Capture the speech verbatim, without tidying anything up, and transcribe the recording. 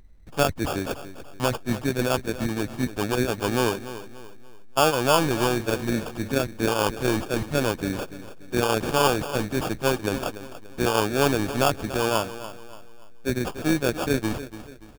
practices must be given aptitude to keep the way of the Lord. All along the way that leads to death there are pains and penalties, there are sorrows and disappointments, there are warnings not to go on. It is true that Satan,